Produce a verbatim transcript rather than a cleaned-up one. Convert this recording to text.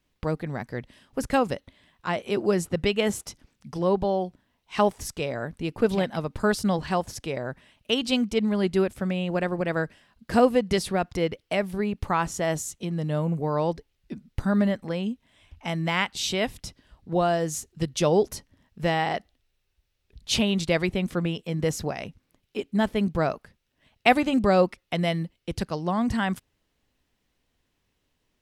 broken record, was COVID. Uh, it was the biggest global health scare, the equivalent yeah. of a personal health scare. Aging didn't really do it for me, whatever, whatever. COVID disrupted every process in the known world permanently. And that shift was the jolt that changed everything for me in this way. It nothing broke. Everything broke, and then it took a long time